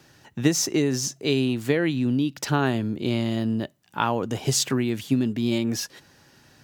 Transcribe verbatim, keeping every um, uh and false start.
This is a very unique time in our the history of human beings.